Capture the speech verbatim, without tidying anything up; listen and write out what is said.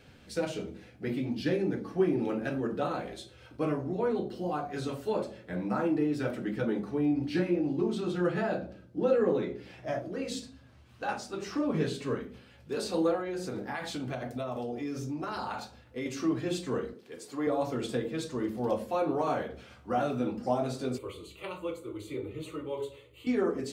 succession, making Jane the queen when Edward dies. But a royal plot is afoot, and nine days after becoming queen, Jane loses her head. Literally. At least, that's the true history. This hilarious and action-packed novel is not a true history. Its three authors take history for a fun ride. Rather than Protestants versus Catholics that we see in the history books, here it's